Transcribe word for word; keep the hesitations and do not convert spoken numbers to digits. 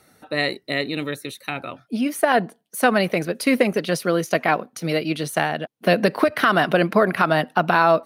at, at University of Chicago. You said so many things, but two things that just really stuck out to me that you just said. The the quick comment, but important comment about